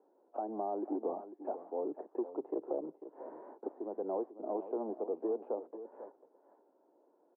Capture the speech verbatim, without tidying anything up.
einmal über Erfolg diskutiert haben. Das Thema der neuesten Ausstellung ist aber Wirtschaft